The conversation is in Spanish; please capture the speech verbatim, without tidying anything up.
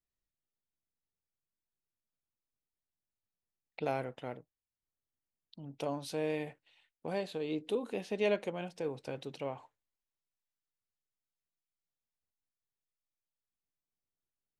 Claro, claro. Entonces, pues eso. ¿Y tú qué sería lo que menos te gusta de tu trabajo?